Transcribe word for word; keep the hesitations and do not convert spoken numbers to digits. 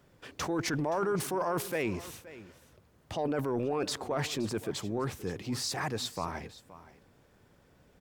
tortured, martyred for our faith. Paul never once questions if it's worth it. He's satisfied.